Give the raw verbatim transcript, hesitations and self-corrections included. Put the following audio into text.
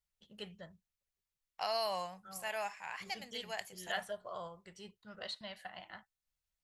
جدا. اه اه. بصراحة احلى من الجديد دلوقتي بصراحة. للأسف اه الجديد مبقاش نافع يعني.